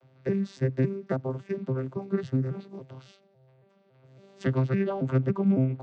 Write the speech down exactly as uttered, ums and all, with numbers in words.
el setenta por ciento del Congreso y de los votos. Se conseguirá un frente común